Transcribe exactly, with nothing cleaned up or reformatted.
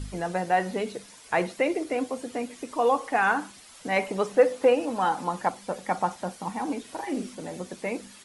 E, na verdade, a gente, aí de tempo em tempo você tem que se colocar, né, que você tem uma, uma capacitação realmente para isso, né? Você tem